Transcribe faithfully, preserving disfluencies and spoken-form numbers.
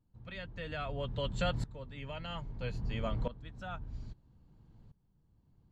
Prijatelja u Otočac kod Ivana, to jest Ivan Kotvica.